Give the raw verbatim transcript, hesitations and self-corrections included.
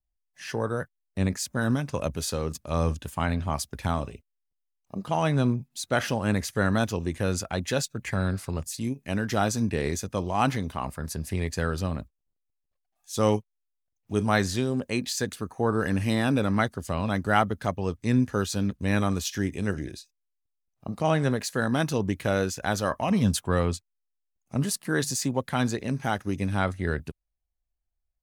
shorter and experimental episodes of Defining Hospitality. I'm calling them special and experimental because I just returned from a few energizing days at the Lodging Conference in Phoenix, Arizona. So with my Zoom H six recorder in hand and a microphone, I grabbed a couple of in-person man-on-the-street interviews. I'm calling them experimental because as our audience grows, I'm just curious to see what kinds of impact we can have here at